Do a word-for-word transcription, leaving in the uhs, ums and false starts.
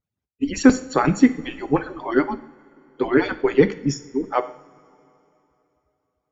Dieses zwanzig Millionen Euro teure Projekt ist nun ab.